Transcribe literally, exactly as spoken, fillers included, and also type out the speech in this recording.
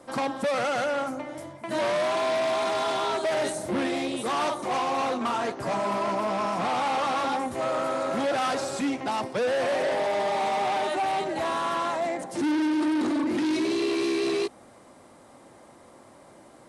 comfort, thou the springs of all my comfort. Would I seek thy face and life to me?